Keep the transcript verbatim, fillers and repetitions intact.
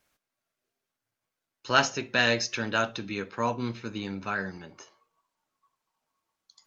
Plastic bags turned out to be a problem for the environment.